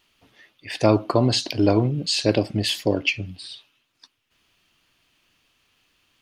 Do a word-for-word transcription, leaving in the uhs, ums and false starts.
If thou comest alone, set of misfortunes.